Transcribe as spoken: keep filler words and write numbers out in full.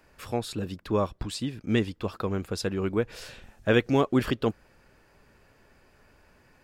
France, la victoire poussive, mais victoire quand même face à l'Uruguay. Avec moi, Wilfried Templier.